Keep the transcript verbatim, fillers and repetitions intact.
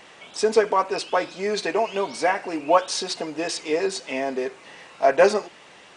Since I bought this bike used, I don't know exactly what system this is, and it uh, doesn't